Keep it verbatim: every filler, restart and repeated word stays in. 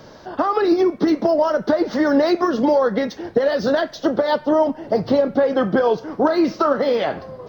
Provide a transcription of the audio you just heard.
How many of you people want to pay for your neighbor's mortgage that has an extra bathroom and can't pay their bills? Raise their hand.